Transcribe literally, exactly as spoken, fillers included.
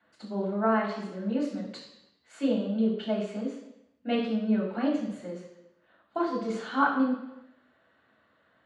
Multiple varieties of amusement, seeing new places, making new acquaintances. What a disheartening...